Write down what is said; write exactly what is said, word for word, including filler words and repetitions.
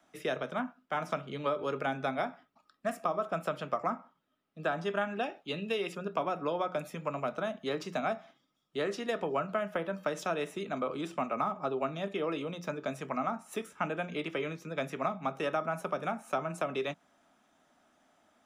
யார் பார்த்தீங்கன்னா பேனசானிக், இவங்க ஒரு பிராண்ட் தாங்க. நெக்ஸ்ட் பவர் கன்சம்ஷன் பார்க்கலாம். இந்த அஞ்சு பிராண்டில் எந்த ஏசி வந்து பவர் லோவாக கன்சியூம் பண்ண பார்த்தீங்கன்னா எல்ஜி தாங்க. எல்ஜியில் இப்போ one point five ton five star AC நம்ம யூஸ் பண்ணுறோன்னா அது ஒன் இயர்க்கு எவ்வளோ யூனிட்ஸ் வந்து கன்சியூம் பண்ணோம்னா six hundred and eighty five units வந்து கன்சியூம் பண்ணோம். மற்ற எல்லா பிராண்ட்ஸும் பார்த்தீங்கன்னா செவன் செவன்ட்டி